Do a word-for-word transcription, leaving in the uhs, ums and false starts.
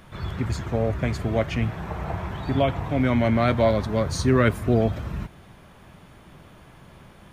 give us a call. Thanks for watching. If you'd like to call me on my mobile as well, it's zero four